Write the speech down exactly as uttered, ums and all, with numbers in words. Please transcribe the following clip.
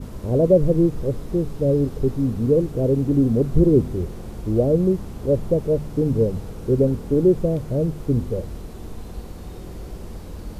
আলাদাভাবে ষষ্ঠ স্নায়ুর ক্ষতির বিরল কারণগুলির মধ্যে রয়েছে ওয়ার্নিক-কর্সাকফ সিনড্রোম এবং টোলোসা-হান্স সিনড্রোম।